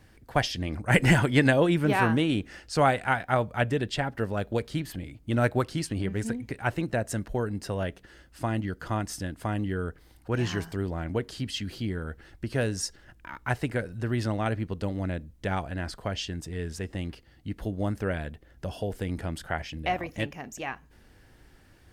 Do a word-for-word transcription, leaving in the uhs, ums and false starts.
questioning right now, you know, even yeah. for me. So I, I I did a chapter of like what keeps me, you know, like what keeps me here. Mm-hmm. Because I think that's important to like find your constant, find your, what yeah. is your through line? What keeps you here? Because I think uh, the reason a lot of people don't want to doubt and ask questions is they think you pull one thread, the whole thing comes crashing down. Everything and, comes, yeah.